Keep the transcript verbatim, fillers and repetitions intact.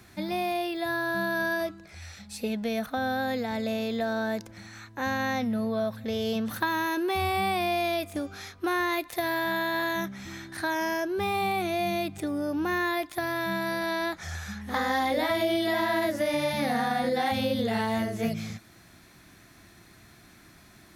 הלילות שבכל הלילות אנו אוכלים חמץ ומצה, חמץ ומצה. הלילה זה, הלילה זה